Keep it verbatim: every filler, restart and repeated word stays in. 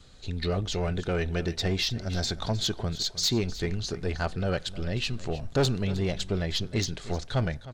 taking drugs or undergoing meditation, and as a consequence seeing things that they have no explanation for, doesn't mean the explanation isn't forthcoming.